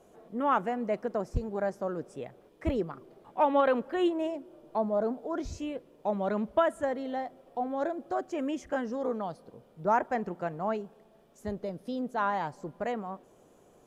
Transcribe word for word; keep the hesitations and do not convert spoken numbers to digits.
Nu avem decât o singură soluție, crima. Omorâm câinii, omorâm urșii, omorâm păsările, omorâm tot ce mișcă în jurul nostru, doar pentru că noi suntem ființa aia supremă